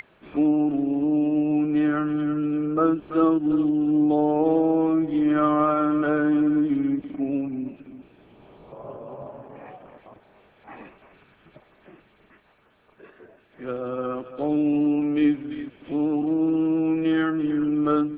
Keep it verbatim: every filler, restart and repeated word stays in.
اذكروا نعمة الله عليكم يا قوم اذكروا نعمة